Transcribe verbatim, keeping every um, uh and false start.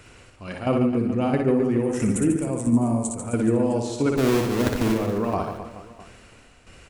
I haven't been dragged over the ocean three thousand miles to have you all slip over directly while I ride.